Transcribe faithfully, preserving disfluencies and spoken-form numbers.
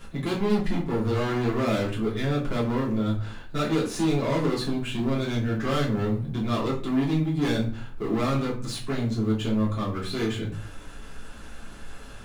A good many people had already arrived, but Anna Pavlovna, not yet seeing all those whom she wanted in her drawing room, did not let the reading begin, but wound up the springs of a general conversation.